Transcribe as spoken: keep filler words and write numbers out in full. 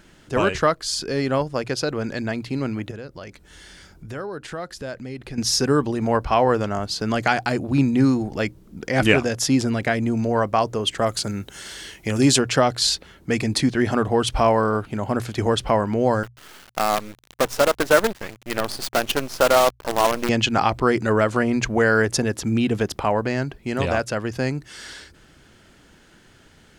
There like, were trucks, uh, you know, like I said, when in nineteen when we did it, like there were trucks that made considerably more power than us. And like I, I we knew like after yeah. that season, like I knew more about those trucks. And, you know, these are trucks making two, three hundred horsepower, you know, one hundred fifty horsepower more. Um, but setup is everything, you know, suspension setup, allowing the engine to operate in a rev range where it's in its meat of its power band, you know, yeah. that's everything.